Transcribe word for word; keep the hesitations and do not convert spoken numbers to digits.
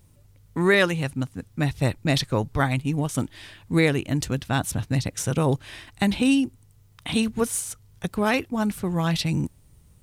really have math- mathematical brain. He wasn't really into advanced mathematics at all. And he he was a great one for writing